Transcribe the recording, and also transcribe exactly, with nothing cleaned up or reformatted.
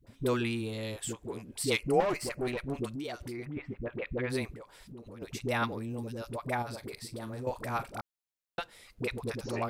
e su, sia i tuoi sia quelli appunto di altri registi, perché per esempio dunque noi citiamo il nome della tua casa che si chiama Evocarta, che potete trovare